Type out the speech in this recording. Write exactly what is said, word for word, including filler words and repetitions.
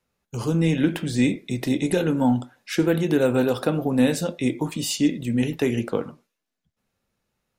René Letouzé était également chevalier de la Valeur camerounaise et officier du Mérite agricole.